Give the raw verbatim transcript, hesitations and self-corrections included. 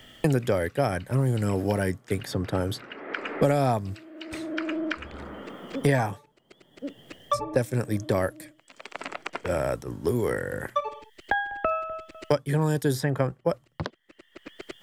in the dark. God, I don't even know what I think sometimes. But, um, yeah. It's definitely dark. Uh, the lure. What? You can only enter the same comment. What?